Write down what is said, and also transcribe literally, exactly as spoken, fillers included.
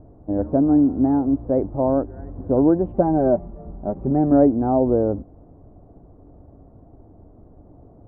They're Cumberland Mountain State Park. So we're just kind of uh, commemorating all the